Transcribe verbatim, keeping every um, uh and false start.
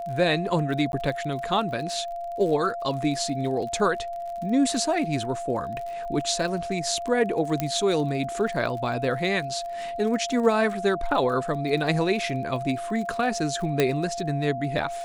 Then, under the protection of convents, or of the seigneurial turret, new societies were formed, which silently spread over the soil made fertile by their hands, and which derived their power from the annihilation of the free classes whom they enlisted in their behalf.